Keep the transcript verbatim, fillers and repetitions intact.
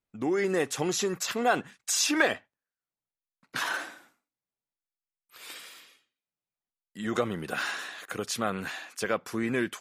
노인의 정신 착란, 치매! 유감입니다. 그렇지만 제가 부인을